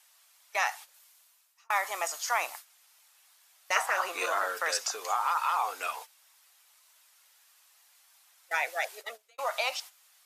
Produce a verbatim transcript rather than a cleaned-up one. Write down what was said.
got hired him as a trainer. That's how he knew him in the first place. Too. I, I, I don't know. Right, right. They were actually